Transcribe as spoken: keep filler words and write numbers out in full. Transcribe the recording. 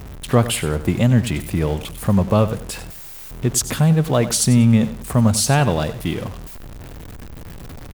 structure of the energy field from above it. It's kind of like seeing it from a satellite view.